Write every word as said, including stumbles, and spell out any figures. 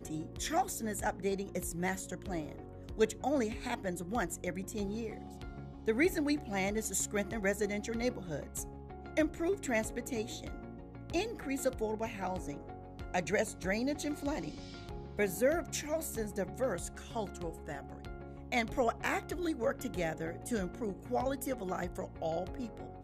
Charleston is updating its master plan, which only happens once every ten years. The reason we plan is to strengthen residential neighborhoods, improve transportation, increase affordable housing, address drainage and flooding, preserve Charleston's diverse cultural fabric, and proactively work together to improve quality of life for all people.